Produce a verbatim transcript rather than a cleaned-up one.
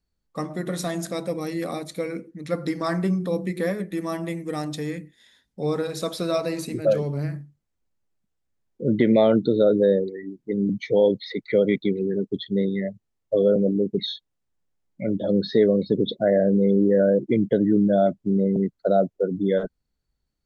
Computer science का तो भाई आजकल मतलब डिमांडिंग टॉपिक है, डिमांडिंग ब्रांच है ये, और सबसे ज्यादा इसी में भाई जॉब है। डिमांड तो ज्यादा है भाई, लेकिन जॉब सिक्योरिटी वगैरह कुछ नहीं है। अगर मतलब कुछ ढंग से वंग से कुछ आया नहीं या इंटरव्यू में आपने खराब कर दिया